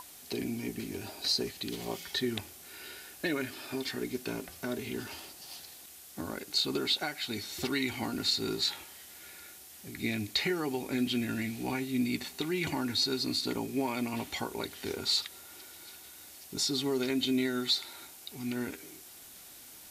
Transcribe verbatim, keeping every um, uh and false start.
thing, maybe a safety lock too. Anyway, I'll try to get that out of here. Alright, so there's actually three harnesses. Again, terrible engineering. Why you need three harnesses instead of one on a part like this. This is where the engineers, when they're